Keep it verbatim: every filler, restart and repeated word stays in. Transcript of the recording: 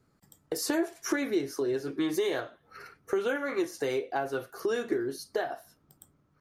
It served previously as a museum, preserving its state as of Kluger's death.